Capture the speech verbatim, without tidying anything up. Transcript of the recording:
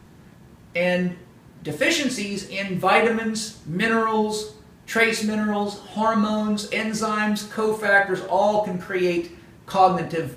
And deficiencies in vitamins, minerals, trace minerals, hormones, enzymes, cofactors, all can create cognitive